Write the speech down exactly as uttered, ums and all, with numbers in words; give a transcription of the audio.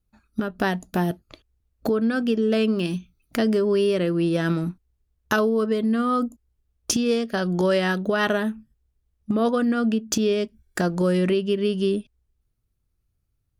mapatpat kun nongo gilenge ka giwire wi yamo. Awobe nog tye ka goyo agwara, mogo nog gitye ka goyo rigi rigi.